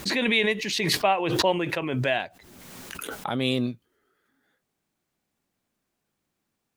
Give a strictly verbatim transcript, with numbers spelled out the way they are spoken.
It's going to be an interesting spot with Plumlee coming back. I mean,